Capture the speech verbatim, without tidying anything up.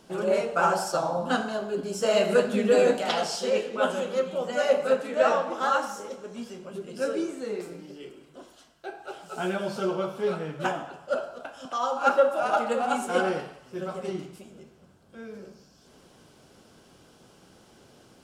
Nous les passants, ma mère me disait, veux-tu le cacher? Moi je répondais, veux-tu l'embrasser? Le biser, moi je disais. Le biser, oui. Allez, on se le refait, mais bien. Ah, moi je peux, tu le biser. Allez, c'est parti.